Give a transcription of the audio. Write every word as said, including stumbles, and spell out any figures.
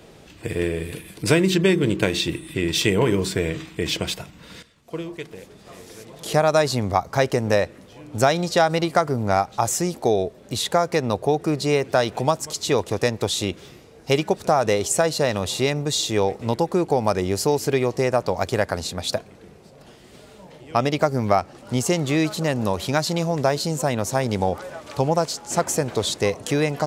えー、在日米軍に対し支援を要請しました。これを受けて木原大臣は会見で、在日アメリカ軍が明日以降、石川県の航空自衛隊小松基地を拠点とし、ヘリコプターで被災者への支援物資を能登空港まで輸送する予定だと明らかにしました。アメリカ軍はにせんじゅういちねんの東日本大震災の際にも友達作戦として救援活